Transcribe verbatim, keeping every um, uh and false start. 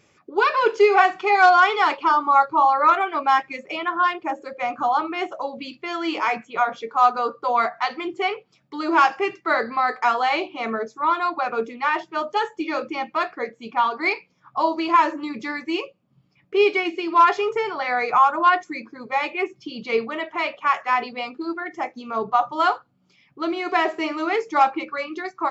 Webo two has Carolina, Kalmar, Colorado, Nomakis, Anaheim, Kessler Fan, Columbus, O V, Philly, I T R, Chicago, Thor, Edmonton, Blue Hat, Pittsburgh, Mark, L A, Hammer, Toronto, Webo two, Nashville, Dusty Joe, Tampa, Kurt C, Calgary, O V has New Jersey, P J C, Washington, Larry, Ottawa, Tree Crew, Vegas, T J, Winnipeg, Cat Daddy, Vancouver, Techie Mo, Buffalo, Lemieux, Saint Louis, Dropkick, Rangers,